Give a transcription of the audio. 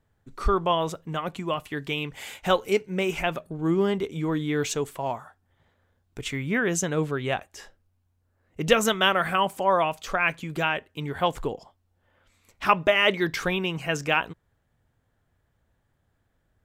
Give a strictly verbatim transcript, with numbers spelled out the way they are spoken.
curveballs knock you off your game. Hell, it may have ruined your year so far, but your year isn't over yet. It doesn't matter how far off track you got in your health goal, how bad your training has gotten.